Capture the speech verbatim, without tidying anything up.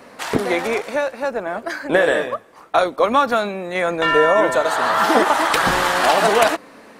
얘기해야 해야 되나요? 네네. 아, 얼마 전이었는데요. 이럴 줄 알았어요. 아, 뭐야.